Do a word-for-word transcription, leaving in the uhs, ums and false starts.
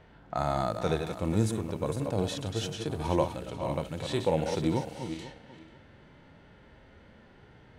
তাদের এটা কনভিন্স করতে পারবেন, তাহলে সেটা হবে সবচেয়ে ভালো আপনার জন্য। আমরা আপনাকে সেই পরামর্শ দিব।